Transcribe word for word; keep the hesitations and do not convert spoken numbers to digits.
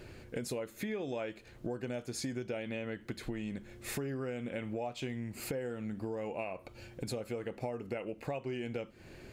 And so I feel like we're going to have to see the dynamic between Frieren and watching Farron grow up. And so I feel like a part of that will probably end up